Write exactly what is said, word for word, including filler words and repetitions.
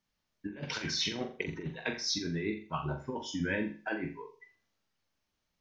L'attraction était actionnée par la force humaine à l'époque.